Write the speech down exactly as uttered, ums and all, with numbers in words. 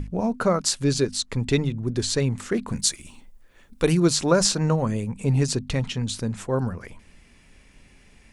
Walcott's visits continued with the same frequency, but he was less annoying in his attentions than formerly.